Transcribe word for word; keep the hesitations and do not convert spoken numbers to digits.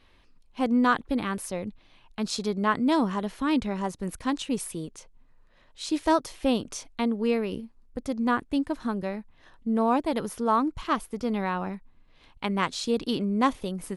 had not been answered, and she did not know how to find her husband's country seat. She felt faint and weary, but did not think of hunger, nor that it was long past the dinner hour, and that she had eaten nothing since